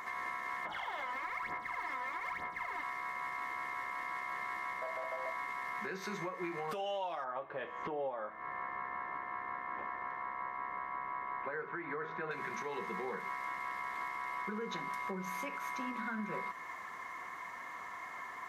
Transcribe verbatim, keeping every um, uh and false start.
This is what we want. Thor. Okay, Thor. Player three, you're still in control of the board. Religion for sixteen hundred.